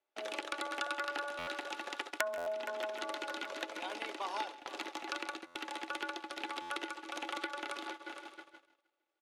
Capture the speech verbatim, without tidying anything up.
यानी बाहर।